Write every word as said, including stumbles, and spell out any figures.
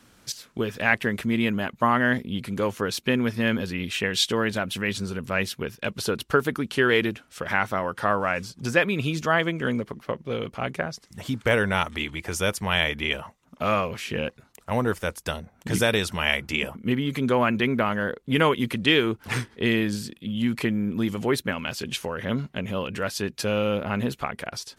with actor and comedian Matt Braunger. You can go for a spin with him as he shares stories, observations, and advice with episodes perfectly curated for half-hour car rides. Does that mean he's driving during the, the podcast? He better not be, because that's my idea. Oh, shit. I wonder if that's done, because that is my idea. Maybe you can go on Ding Donger. You know what you could do is you can leave a voicemail message for him, and he'll address it uh, on his podcast.